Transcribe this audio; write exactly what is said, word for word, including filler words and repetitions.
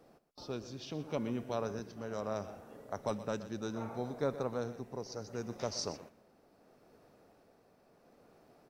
Só existe um caminho para a gente melhorar a qualidade de vida de um povo, que é através do processo da educação.